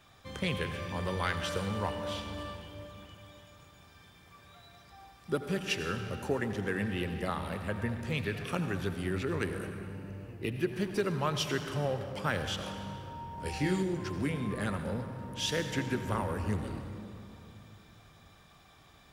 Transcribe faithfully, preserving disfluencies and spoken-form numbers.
painted on the limestone rocks. The picture, according to their Indian guide, had been painted hundreds of years earlier. It depicted a monster called Pyasa, a huge winged animal said to devour humans.